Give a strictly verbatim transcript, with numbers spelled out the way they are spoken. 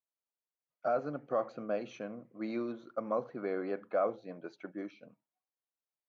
As an approximation, we use a multivariate Gaussian distribution.